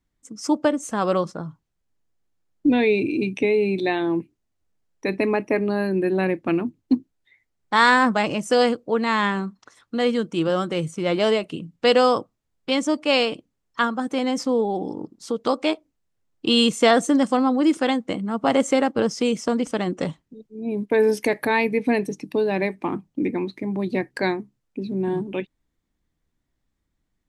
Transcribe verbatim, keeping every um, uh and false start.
súper sabrosa. No, y, y que y la tete materna de la arepa, ¿no? Ah, bueno, eso es una, una disyuntiva donde si de allá o de aquí. Pero pienso que ambas tienen su, su toque y se hacen de forma muy diferente. No pareciera, pero sí son diferentes. Y, pues es que acá hay diferentes tipos de arepa. Digamos que en Boyacá, que es una región